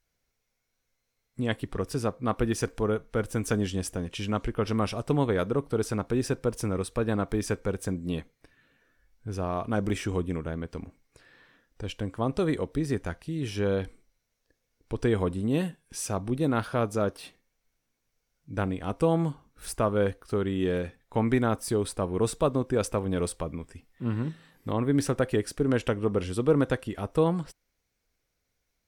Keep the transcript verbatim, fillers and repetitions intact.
nejaký proces a na päťdesiat percent sa nič nestane. Čiže napríklad, že máš atomové jadro, ktoré sa na päťdesiat percent rozpadia a na päťdesiat percent nie. Za najbližšiu hodinu, dajme tomu. Takže ten kvantový opis je taký, že po tej hodine sa bude nachádzať daný atóm v stave, ktorý je kombináciou stavu rozpadnutý a stavu nerozpadnutý. Uh-huh. No on vymyslel taký experiment, že tak dobre, že zoberme taký atóm